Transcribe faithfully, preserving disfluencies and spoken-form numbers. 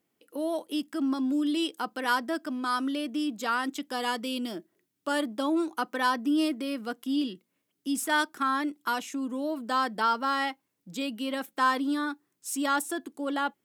ओह् इक ममूली अपराधक मामले दी जांच करा दे न, पर द'ऊं अपराधियें दे वकील इसा खान आशुरोव दा दाह्‌वा ऐ जे गिरफ्तारियां सियासत कोला